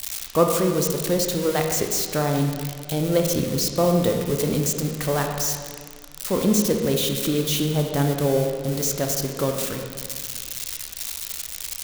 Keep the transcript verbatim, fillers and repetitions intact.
Godfrey was the first to relax its strain, and Letty responded with an instant collapse. For instantly she feared she had done it all and disgusted Godfrey.